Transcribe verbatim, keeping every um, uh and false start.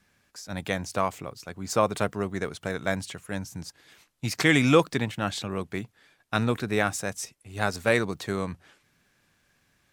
and against offloads. Like we saw the type of rugby that was played at Leinster, for instance. He's clearly looked at international rugby and looked at the assets he has available to him